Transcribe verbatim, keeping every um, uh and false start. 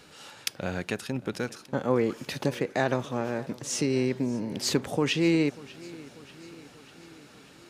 Euh, Catherine, peut-être? Euh, Oui, tout à fait. Alors, euh, c'est, hum, ce projet